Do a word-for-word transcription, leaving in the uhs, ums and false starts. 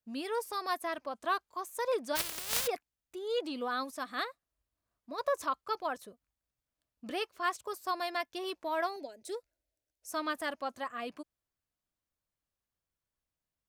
मेरो समाचारपत्र कसरी जहिल्यै यति ढिलो आउँछ हँ? म त छक्क पर्छु। ब्रेकफास्टको समयमा केही पढौँ भन्छु, समाचारपत्र आइपुग्दैन।